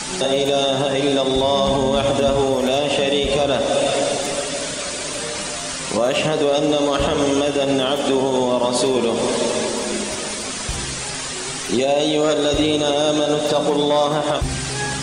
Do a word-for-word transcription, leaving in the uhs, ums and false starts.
لا إله إلا الله وحده لا شريك له وأشهد أن محمدًا عبده ورسوله يا أيها الذين آمنوا اتقوا الله حق